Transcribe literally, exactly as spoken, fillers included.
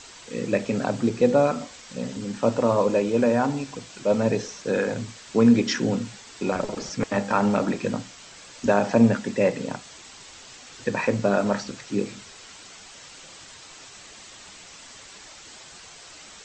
لكن قبل كده من فترة قليلة يعني كنت بمارس وينج تشون، لو سمعت عنه قبل كده. ده فن قتالي يعني، كنت بحب أمارسه كتير.